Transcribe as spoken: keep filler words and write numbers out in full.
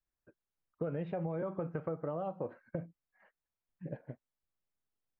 Pô, nem chamou eu quando você foi pra lá, pô?